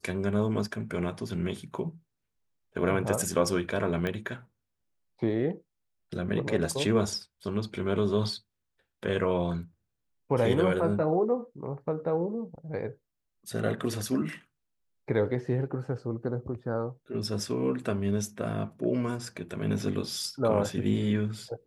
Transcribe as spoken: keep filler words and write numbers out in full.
que han ganado más campeonatos en México. Seguramente este Ajá. se lo vas a ubicar al América. Sí, El América y las conozco. Chivas son los primeros dos. Pero Por sí, ahí la no me verdad, falta uno, no me falta uno. A ver, será el Cruz Azul. creo que sí es el Cruz Azul que lo he escuchado. Cruz Azul, también está Pumas, que también es de los No, ese, conocidillos.